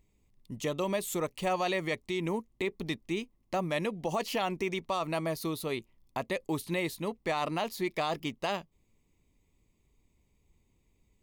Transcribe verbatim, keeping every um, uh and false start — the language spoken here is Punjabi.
ਜਦੋਂ ਮੈਂ ਸੁਰੱਖਿਆ ਵਾਲੇ ਵਿਅਕਤੀ ਨੂੰ ਟਿਪ ਦਿੱਤੀ ਤਾਂ ਮੈਨੂੰ ਬਹੁਤ ਸ਼ਾਂਤੀ ਦੀ ਭਾਵਨਾ ਮਹਿਸੂਸ ਹੋਈ ਅਤੇ ਉਸ ਨੇ ਇਸ ਨੂੰ ਪਿਆਰ ਨਾਲ ਸਵੀਕਾਰ ਕੀਤਾ।